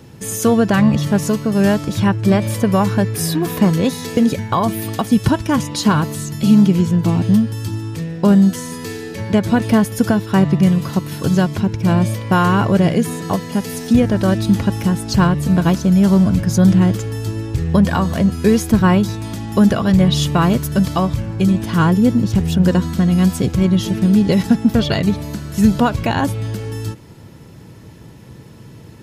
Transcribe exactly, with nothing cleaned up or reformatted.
So bedanken, ich war so gerührt. Ich habe letzte Woche zufällig, bin ich auf, auf die Podcast-Charts hingewiesen worden und der Podcast Zuckerfrei Beginn im Kopf, unser Podcast, war oder ist auf Platz vier der deutschen Podcast-Charts im Bereich Ernährung und Gesundheit und auch in Österreich und auch in der Schweiz und auch in Italien. Ich habe schon gedacht, meine ganze italienische Familie hört wahrscheinlich diesen Podcast.